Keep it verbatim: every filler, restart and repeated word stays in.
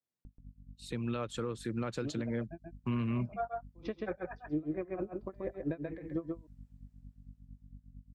शिमला, चलो शिमला चल चलेंगे। हम्म हम्म।